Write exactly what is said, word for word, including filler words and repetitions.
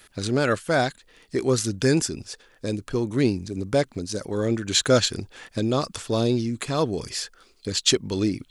As a matter of fact, it was the Densons and the Pilgreens and the Beckmans that were under discussion, and not the Flying U cowboys, as Chip believed.